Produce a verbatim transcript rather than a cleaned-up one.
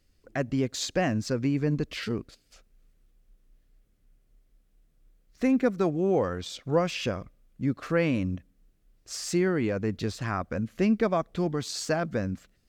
at the expense of even the truth. Think of the wars, Russia, Ukraine, Syria that just happened. Think of October seventh